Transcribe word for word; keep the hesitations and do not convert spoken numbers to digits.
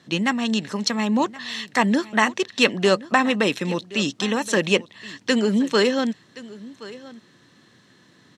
Đến năm hai nghìn không trăm hai mươi mốt, cả nước đã tiết kiệm được ba mươi bảy phẩy một tỷ ki lô oát giờ điện, tương ứng với hơn